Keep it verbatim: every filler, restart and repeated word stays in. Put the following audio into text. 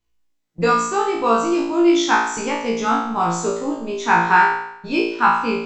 داستان بازی خود شخصیت جان مارستون می‌چرخد. یک هفته